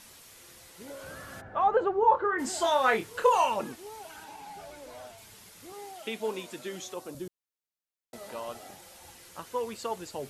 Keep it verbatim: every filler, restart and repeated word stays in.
Oh, there's a walker inside! Come on! People need to do stuff and do... Oh, God. I thought we solved this whole